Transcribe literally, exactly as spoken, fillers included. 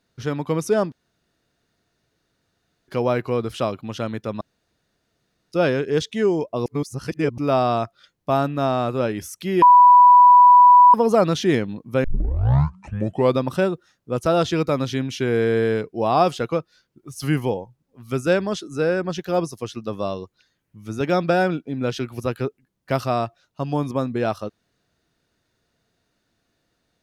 יושב במקום מסוים, קוואי כל עוד אפשר, כמו שעמית אמר. אתה יודע, יש כאילו הרבה שחקתי לפן העסקי, אבל זה אנשים, כמו כל אדם אחר, רצה להשאיר את האנשים שהוא אהב, שהכל סביבו, וזה מה, זה מה שקרה בסופו של דבר, וזה גם בעיה אם להשאיר קבוצה ככה המון זמן ביחד.